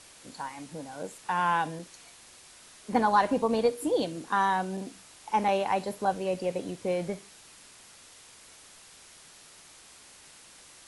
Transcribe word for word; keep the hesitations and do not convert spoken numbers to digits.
in time, who knows, um, than a lot of people made it seem. Um, and I, I just love the idea that you could